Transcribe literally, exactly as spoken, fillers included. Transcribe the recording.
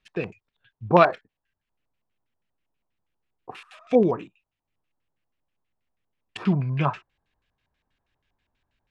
think. But forty to nothing.